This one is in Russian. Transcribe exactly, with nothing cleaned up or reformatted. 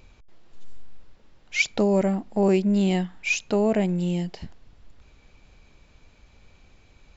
штора ой не штора нет